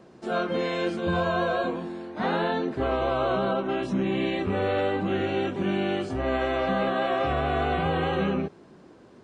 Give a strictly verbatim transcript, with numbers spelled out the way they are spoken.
of his love, and covers me there with his hand.